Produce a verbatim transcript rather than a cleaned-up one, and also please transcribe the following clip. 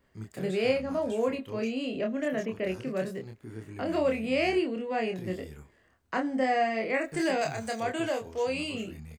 அது வேகமா ஓடி போய் யமுனா நதிக்கரைக்கு வருது. அங்க ஒரு ஏரி உருவாயிருந்தது. அந்த இடத்துல அந்த மடுல போய்